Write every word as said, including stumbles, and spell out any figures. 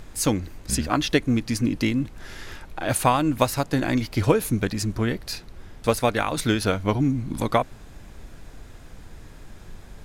sich mhm. anstecken mit diesen Ideen, erfahren, was hat denn eigentlich geholfen bei diesem Projekt? Was war der Auslöser? Warum gab